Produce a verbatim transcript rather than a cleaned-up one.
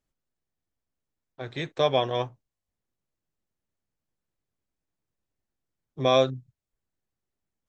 اكيد طبعا اه. ما